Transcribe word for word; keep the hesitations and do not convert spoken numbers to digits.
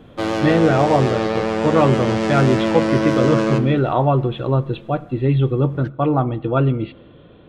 Meeleavaldajad korraldavad peaaegu Skopjes igal õhtul meeleavaldusi alates patiseisuga lõppenud parlamendivalimist.